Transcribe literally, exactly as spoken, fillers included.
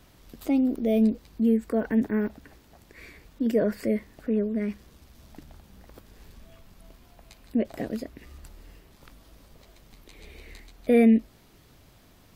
thing, then you've got an app. You get off the real guy. Right, that was it. Um,